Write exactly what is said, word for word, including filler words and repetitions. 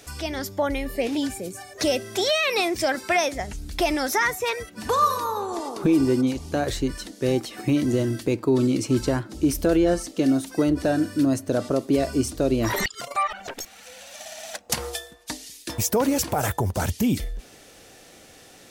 que nos ponen felices, que tienen sorpresas, que nos hacen ¡boom! Historias que nos cuentan nuestra propia historia. Historias para compartir.